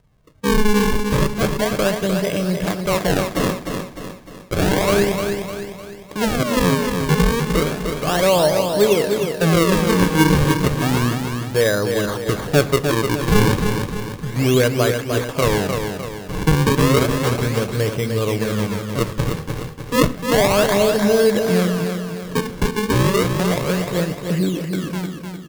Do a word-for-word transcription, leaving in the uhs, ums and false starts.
Person the Amy Pandora. Right all clear. There went you had like like home. Making little women. I heard um